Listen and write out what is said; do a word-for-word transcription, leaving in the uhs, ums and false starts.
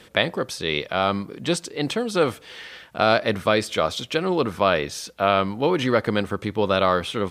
bankruptcy. Um, just in terms of uh, advice, Josh, just general advice, um, what would you recommend for people that are sort of